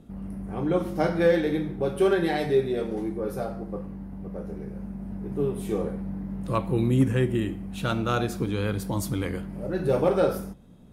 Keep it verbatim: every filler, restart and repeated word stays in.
हम लोग थक गए, लेकिन बच्चों ने न्याय दे दिया मूवी को, ऐसा आपको पता चलेगा, ये तो श्योर है। तो आपको उम्मीद है कि शानदार इसको जो है रिस्पॉन्स मिलेगा? अरे जबरदस्त।